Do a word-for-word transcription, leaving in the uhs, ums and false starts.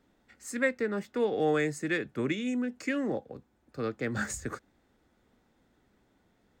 すべての人を応援するドリームキュンを届けます。